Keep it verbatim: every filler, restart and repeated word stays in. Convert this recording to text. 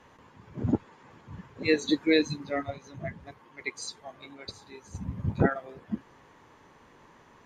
He has degrees in journalism and mathematics from universities in Grenoble.